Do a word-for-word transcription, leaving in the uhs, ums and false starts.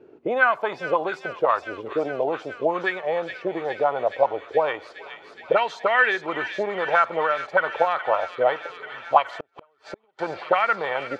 He now faces a list of charges, including malicious wounding and shooting a gun in a public place. It all started with a shooting that happened around ten o'clock last night. Officer Singleton shot a man